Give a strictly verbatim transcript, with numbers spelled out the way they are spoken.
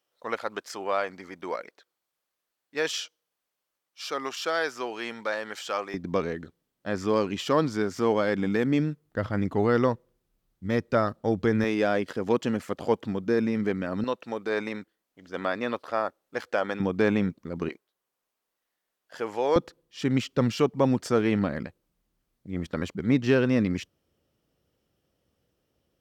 כל אחד בצורה אינדיבידואלית. יש שלושה אזורים בהם אפשר להתברג. האזור הראשון זה אזור ה-אל אל אמים, ככה אני קורא לו. מטה, OpenAI, חברות שמפתחות מודלים ומאמנות מודלים. אם זה מעניין אותך, לך תאמן מודלים לבריאות. חברות שמשתמשות במוצרים האלה. אני משתמש במידג'רני, אני משתמש...